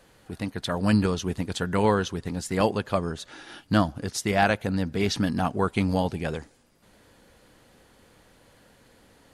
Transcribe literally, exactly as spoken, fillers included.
We think it's our windows, we think it's our doors, we think it's the outlet covers. No, it's the attic and the basement not working well together.